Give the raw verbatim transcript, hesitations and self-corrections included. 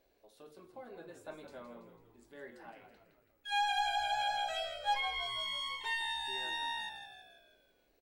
So it's important that this semitone is very tight. Here.